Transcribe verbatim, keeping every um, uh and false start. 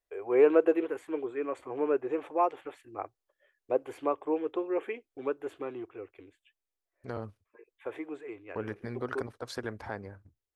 وهي المادة دي متقسمة جزئين أصلا، هما مادتين في بعض في نفس المعمل، مادة اسمها كروماتوجرافي ومادة اسمها نيوكلير كيمستري. اه. ففي جزئين يعني. والاتنين دول دكتور كانوا في نفس الامتحان يعني.